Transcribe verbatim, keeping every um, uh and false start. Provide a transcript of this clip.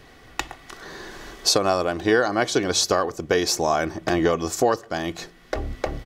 So now that I'm here, I'm actually going to start with the bass line and go to the fourth bank